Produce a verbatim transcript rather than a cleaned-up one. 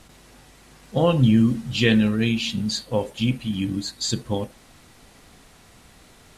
All new generations of G P Us support